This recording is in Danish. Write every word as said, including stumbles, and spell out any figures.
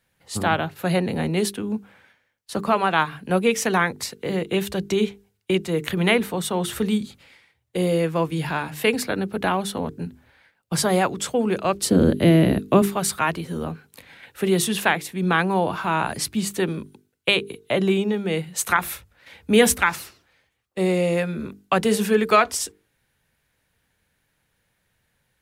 starter mm. forhandlinger i næste uge. Så kommer der nok ikke så langt øh, efter det et øh, kriminalforsorgsforlig, øh, hvor vi har fængslerne på dagsordenen. Og så er jeg utrolig optaget af ofres rettigheder. Fordi jeg synes faktisk, at vi i mange år har spist dem af alene med straf. Mere straf. Øhm, og det er selvfølgelig godt.